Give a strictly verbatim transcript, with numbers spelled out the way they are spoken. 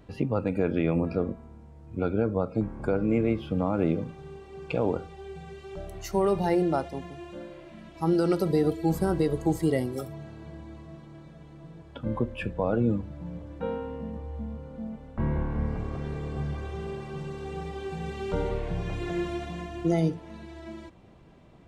ऐसी बातें कर रही हो, मतलब लग रहा है बातें कर नहीं रही, सुना रही हो। क्या हुआ? छोड़ो भाई इन बातों को, हम दोनों तो बेवकूफ़ हैं और बेवकूफ़ ही रहेंगे। तुम कुछ छुपा रही हो? नहीं।